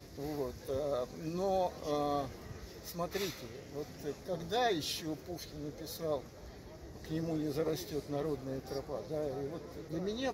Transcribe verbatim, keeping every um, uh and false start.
Вот. Но смотрите, вот когда еще Пушкин написал «К нему не зарастет народная тропа», да, и вот для меня